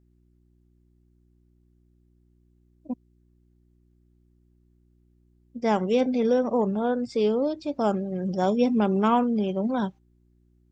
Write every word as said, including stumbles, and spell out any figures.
Giảng viên thì lương ổn hơn xíu chứ còn giáo viên mầm non thì đúng là